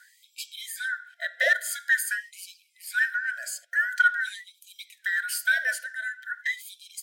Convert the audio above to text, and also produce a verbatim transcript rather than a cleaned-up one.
Inizar a participação dos usuários. Cada banho conectar os temas do grupo a seguir